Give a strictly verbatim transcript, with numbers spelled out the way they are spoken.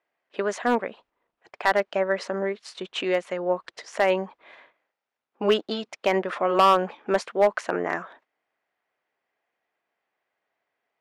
He was hungry, but Kata gave her some roots to chew as they walked, saying, "We eat again before long, must walk some now."